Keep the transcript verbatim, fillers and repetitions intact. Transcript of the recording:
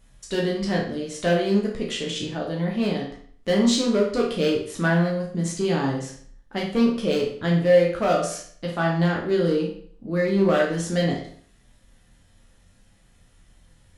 stood intently, studying the picture she held in her hand. Then she looked at Kate, smiling with misty eyes. I think, Kate, I'm very close, if I'm not really where you are this minute.